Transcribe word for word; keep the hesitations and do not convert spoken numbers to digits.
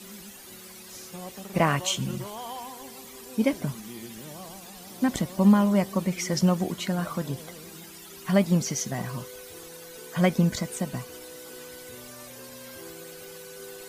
Kráčím. Jde to. Napřed pomalu, jako bych se znovu učila chodit. Hledím si svého. Hledím před sebe.